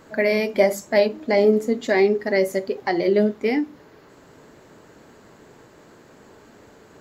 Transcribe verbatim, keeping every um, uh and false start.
कडे gas पाईपलाईनचं joint करायसाठी आलेले होते.